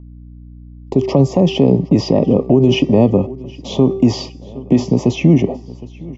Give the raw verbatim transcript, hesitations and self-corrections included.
The transaction is at the ownership level, so it's business as usual.